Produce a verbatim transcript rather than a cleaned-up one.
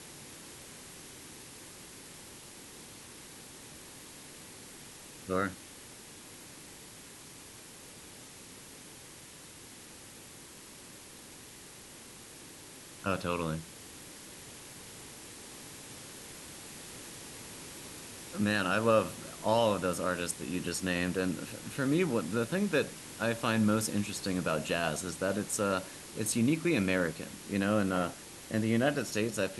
Sorry. Oh, totally. Man, I love all of those artists that you just named, and for me, what the thing that I find most interesting about jazz is that it's uh it's uniquely American, you know, and uh in the United States, I feel